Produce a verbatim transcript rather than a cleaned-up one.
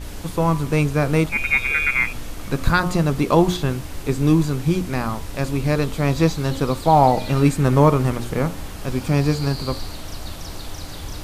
storms and things of that nature. The content of the ocean is losing heat now as we head and transition into the fall, at least in the northern hemisphere, as we transition into the